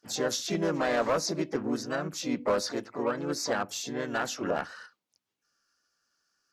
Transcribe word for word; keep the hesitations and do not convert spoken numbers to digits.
Ćeršćiny maja wosebity wuznam při posrědkowanju serbšćiny na šulach.